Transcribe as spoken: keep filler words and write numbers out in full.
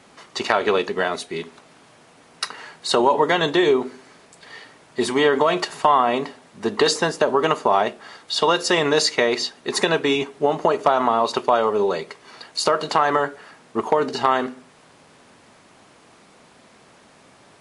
to calculate the ground speed. So what we're going to do is we are going to find the distance that we're going to fly. So let's say in this case it's going to be one point five miles to fly over the lake. Start the timer, record the time,